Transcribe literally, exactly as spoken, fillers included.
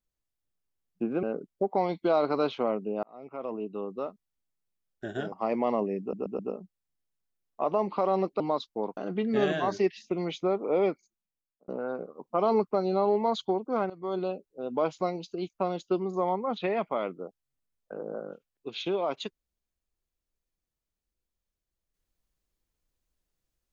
Bizim e, çok komik bir arkadaş vardı ya. Ankaralıydı o da. Hı E, hı. Haymanalıydı. Adam karanlıktan inanılmaz korkuyor. Yani bilmiyorum He. nasıl yetiştirmişler. Evet. e, Karanlıktan inanılmaz korkuyor. Hani böyle e, başlangıçta ilk tanıştığımız zamanlar şey yapardı. E, ışığı açık